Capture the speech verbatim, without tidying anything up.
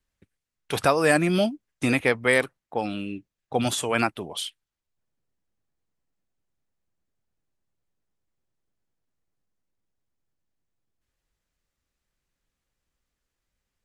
Tu estado de ánimo tiene que ver con cómo suena tu voz.